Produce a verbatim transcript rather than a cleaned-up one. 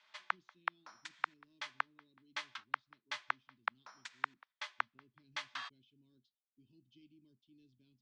Chris Sale, as much as I love Eduardo Rodriguez, the rest of that rotation does not look great. The bullpen has some question marks. We hope J D Martinez bounce